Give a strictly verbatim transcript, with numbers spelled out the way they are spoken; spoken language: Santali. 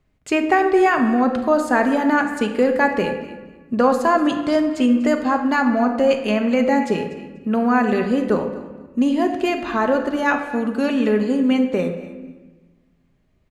ᱪᱮᱛᱟᱱ ᱨᱮᱭᱟᱜ ᱢᱚᱛ ᱠᱚ ᱥᱟᱹᱨᱤᱭᱟᱱᱟᱜ ᱥᱤᱠᱟᱹᱨ ᱠᱟᱛᱮ ᱫᱚᱥᱟ ᱢᱤᱫᱴᱟᱝ ᱪᱤᱱᱛᱟᱹ ᱵᱷᱟᱵᱱᱟ ᱢᱚᱛ ᱮ ᱮᱢ ᱞᱮᱫᱟ ᱡᱮ ᱱᱚᱣᱟ ᱞᱟᱹᱲᱦᱟᱹᱭ ᱫᱚ ᱱᱤᱦᱟᱹᱛ ᱜᱮ ᱵᱷᱟᱨᱚᱛ ᱨᱮᱭᱟᱜ ᱯᱷᱩᱨᱜᱟᱹᱞ ᱞᱟᱹᱲᱦᱟᱹᱭ ᱢᱮᱱᱛᱮ